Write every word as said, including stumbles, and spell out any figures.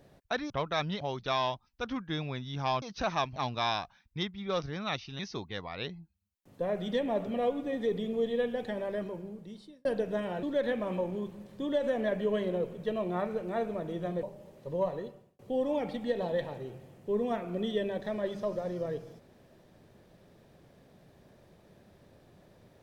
အဲ့ဒီဒေါက်တာမြင့်ဟော်ကြောင့်တထုတွင်ဝင်ကြီးဟောင်းအချက်ဟာအောင်ကနေပြည်တော်သတင်းစာရှင်းလင်းဆိုခဲ့ပါတယ်ဒါဒီထဲမှာသမရဦးသိန်းစေဒီငွေတွေလည်းလက်ခံတာလည်းမဟုတ်ဘူးဒီရှစ်ဆယ်တသန်းကသူ့လက်ထက်မှာမဟုတ်ဘူးသူ့လက်ထက်မှာပြောရင်တော့ကျွန်တော်၅၅ဒသမ၄သန်းပဲသဘောကလေကိုတုံးကဖြစ်ပြလာတဲ့ဟာတွေကိုတုံးကမဏိရဏခမ်းမကြီးစောက်တာတွေပါ